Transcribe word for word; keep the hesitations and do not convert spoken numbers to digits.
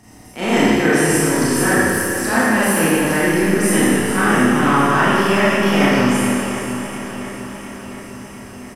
And irresistible desserts. Start by saving thirty-three percent of the time on all body care and candles.